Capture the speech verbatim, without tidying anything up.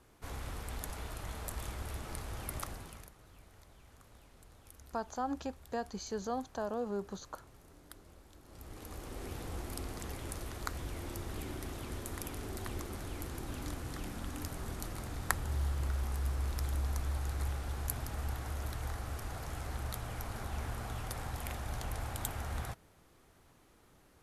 пацанки пятый сезон второй выпуск.